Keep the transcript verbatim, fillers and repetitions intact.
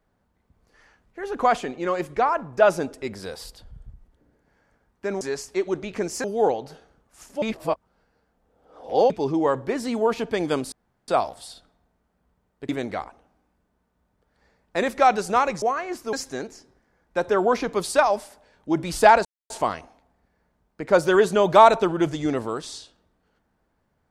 Here's a question. You know, if God doesn't exist, then it would be considered a world full of people who are busy worshiping themselves, but even God. And if God does not exist, why is the instant that their worship of self would be satisfying? Because there is no God at the root of the universe.